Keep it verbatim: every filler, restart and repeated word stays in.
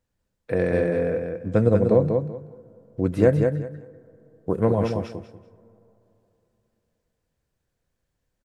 آه بن رمضان، وديان، وامام عاشور.